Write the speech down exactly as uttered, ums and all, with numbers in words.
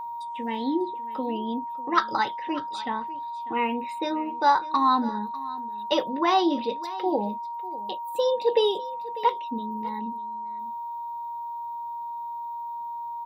strange green rat-like creature wearing silver armour. It waved its paw. It seemed to be beckoning them.